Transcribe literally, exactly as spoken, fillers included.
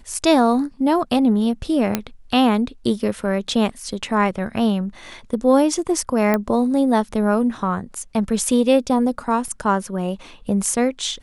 Still, no enemy appeared, and, eager for a chance to try their aim, the boys of the square boldly left their own haunts and proceeded down the cross causeway in search